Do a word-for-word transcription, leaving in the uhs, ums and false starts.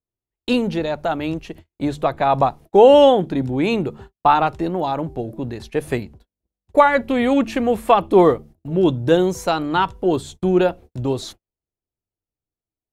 Indiretamente, isto acaba contribuindo para atenuar um pouco deste efeito. Quarto e último fator, mudança na postura dos